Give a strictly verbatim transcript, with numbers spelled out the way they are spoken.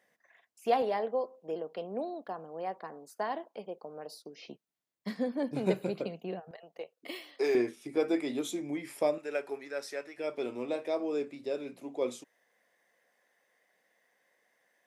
Si hay algo de lo que nunca me voy a cansar es de comer sushi. Definitivamente. Eh, fíjate que yo soy muy fan de la comida asiática, pero no le acabo de pillar el truco al sushi.